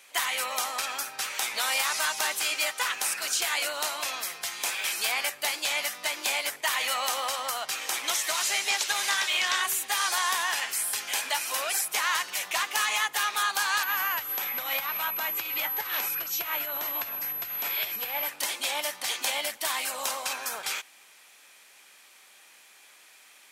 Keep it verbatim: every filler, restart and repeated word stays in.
Но я по тебе так скучаю. Не лето, не лето, не летаю. Ну что же между нами осталось? Да пустяк, какая-то малость. Но я по тебе так скучаю. Не лето, не лето, не летаю.